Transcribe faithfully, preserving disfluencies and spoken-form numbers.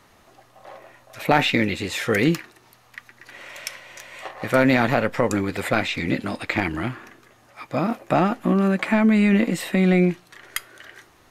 The flash unit is free. If only I'd had a problem with the flash unit, not the camera. But, but, oh no, the camera unit is feeling